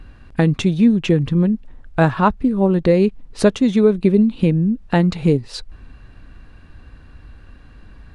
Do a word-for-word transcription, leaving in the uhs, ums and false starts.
And to you, gentlemen, a happy holiday, such as you have given him and his.